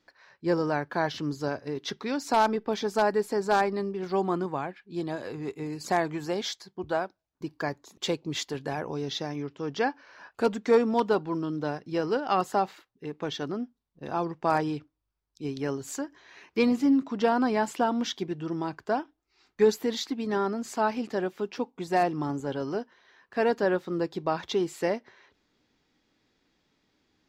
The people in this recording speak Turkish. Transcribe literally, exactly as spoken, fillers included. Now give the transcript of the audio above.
Yalılar karşımıza e, çıkıyor. Sami Paşazade Sezai'nin bir romanı var. Yine e, e, Sergüzeşt. Bu da dikkat çekmiştir der Oya Şenyurt Hoca. Kadıköy Modaburnu'nda yalı Asaf e, Paşa'nın e, Avrupa'yı e, yalısı. Denizin kucağına yaslanmış gibi durmakta. Gösterişli binanın sahil tarafı çok güzel manzaralı. Kara tarafındaki bahçe ise